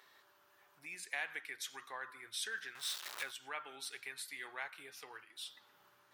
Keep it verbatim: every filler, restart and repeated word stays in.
These advocates regard the insurgents as rebels against the Iraqi authorities.